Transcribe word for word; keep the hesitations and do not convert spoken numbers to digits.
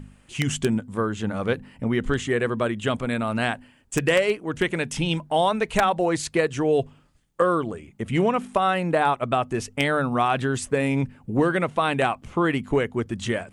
Houston version of it, and we appreciate everybody jumping in on that. Today, we're picking a team on the Cowboys schedule early. If you want to find out about this Aaron Rodgers thing, we're going to find out pretty quick with the Jets.